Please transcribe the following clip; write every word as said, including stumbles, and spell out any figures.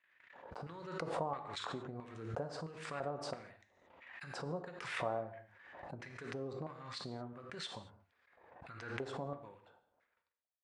to know that the fog was creeping over the desolate flat outside, and to look at the fire and think that there was no house near him but this one, and that this one a boat.